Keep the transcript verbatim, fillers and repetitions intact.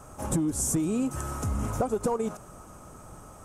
to see Doctor Tony